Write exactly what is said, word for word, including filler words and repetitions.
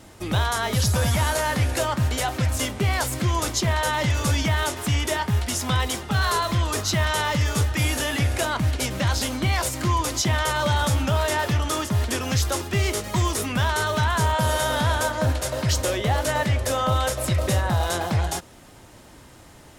Знаешь, что я далеко, я по тебе скучаю, я от тебя письма не получаю. Ты далеко и даже не скучала, но я вернусь, вернусь, чтоб ты узнала, что я далеко от тебя.